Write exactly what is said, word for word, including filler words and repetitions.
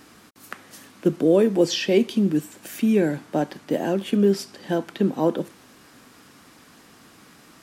The boy was shaking with fear, but the alchemist helped him out of